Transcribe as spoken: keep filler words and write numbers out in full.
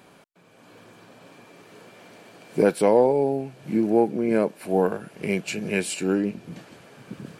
That's all you woke me up for, ancient history.